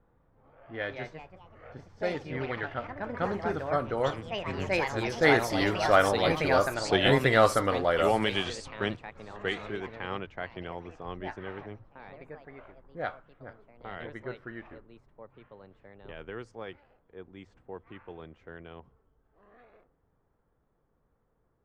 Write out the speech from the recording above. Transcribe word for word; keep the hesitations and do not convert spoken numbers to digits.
Yeah, just, just, just say it's you when you're com coming through the front door. And say it's you. Say it's you, so I don't light you up. So anything else I'm gonna light up. You want me to just sprint straight through the town, attracting all the zombies and everything? Alright, it'd be good for YouTube. Yeah, yeah. Alright. It'd be good for YouTube. At least four people in Cherno. Yeah, there was like at least four people in Cherno.